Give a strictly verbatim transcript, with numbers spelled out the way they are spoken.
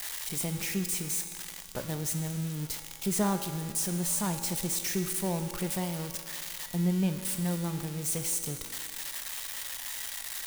'Tis entreaties, but there was no need. His arguments and the sight of his true form prevailed, and the nymph no longer resisted.